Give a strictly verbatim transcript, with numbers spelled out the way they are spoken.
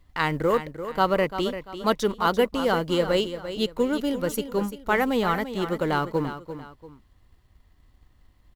On-road, Kavaratti மற்றும் அகட்டி ஆகியவை இக்குழுவில் வசிக்கும் பழமையான தீவுகளாகும்.